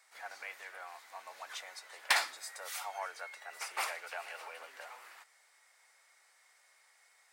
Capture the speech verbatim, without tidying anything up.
kind of made there to, on the one chance that they got. Just uh, how hard is that to kind of see a guy go down the other way like that?